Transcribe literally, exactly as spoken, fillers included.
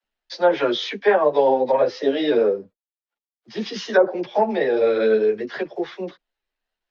Personnage super hein, dans, dans la série, euh, difficile à comprendre, mais, euh, mais très profond.